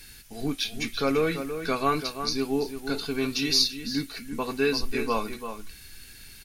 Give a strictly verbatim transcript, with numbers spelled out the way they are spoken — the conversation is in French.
Route du Caloy, quarante, zéro quatre-vingt-dix, Luc, Bardez et Vargues.